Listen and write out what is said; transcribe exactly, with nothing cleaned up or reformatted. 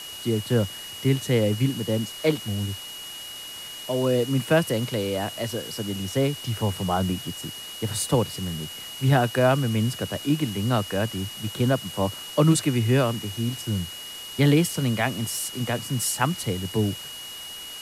direktør, deltager i Vild med Dans, alt muligt. Og øh, min første anklage er, altså som jeg lige sagde, de får for meget medietid. Jeg forstår det simpelthen ikke. Vi har at gøre med mennesker, der ikke længere gør det, vi kender dem for, og nu skal vi høre om det hele tiden. Jeg læste sådan en gang en, en gang sådan en samtalebog